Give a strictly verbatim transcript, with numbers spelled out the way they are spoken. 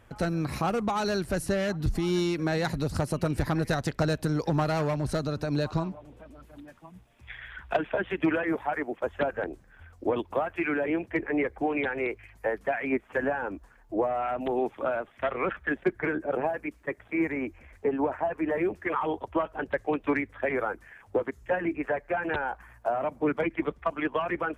حرب على الفساد فيما يحدث خاصة في حملة اعتقالات الأمراء ومصادرة أملاكهم؟ الفاسد لا يحارب فسادا، والقاتل لا يمكن أن يكون يعني داعي السلام، وفرخت الفكر الإرهابي التكفيري الوهابي لا يمكن على الإطلاق أن تكون تريد خيرا. وبالتالي إذا كان رب البيت بالطبل ضاربا